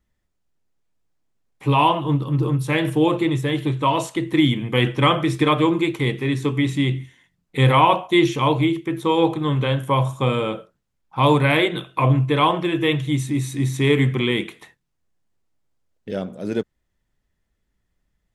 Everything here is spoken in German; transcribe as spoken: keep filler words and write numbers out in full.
Plan und, und, und sein Vorgehen ist eigentlich durch das getrieben. Bei Trump ist gerade umgekehrt. Er ist so ein bisschen erratisch, auch ich bezogen und einfach äh, hau rein. Aber der andere, denke ich, ist, ist, ist sehr überlegt. Ja, also der